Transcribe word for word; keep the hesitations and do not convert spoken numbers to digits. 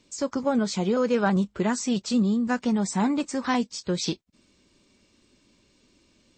速後の車両ではにプラスいちにん掛けのさん列配置とし、